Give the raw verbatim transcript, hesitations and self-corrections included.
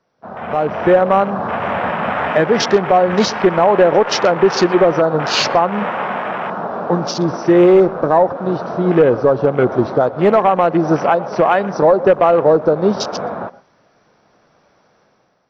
Ralf Fährmann erwischt den Ball nicht genau, der rutscht ein bisschen über seinen Spann. Und Cissé braucht nicht viele solcher Möglichkeiten. Hier noch einmal dieses eins zu eins, rollt der Ball, rollt er nicht.